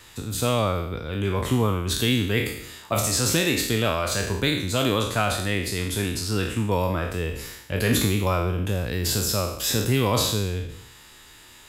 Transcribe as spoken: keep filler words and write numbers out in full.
så løber klubberne vil skrige væk. Og hvis de så slet ikke spiller og er sat på bænken, så er det jo også et klart signal til eventuelt interesserede klubber om, at, at dem skal vi ikke røre ved dem der. Så, så, så det er jo også...